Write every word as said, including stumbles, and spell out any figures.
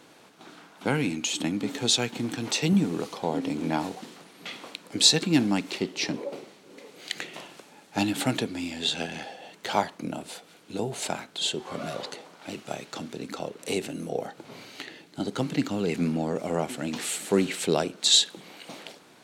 Very interesting, because I can continue recording now. I'm sitting in my kitchen, and in front of me is a carton of low-fat super milk made by a company called Avonmore. Now, the company called Avonmore are offering free flights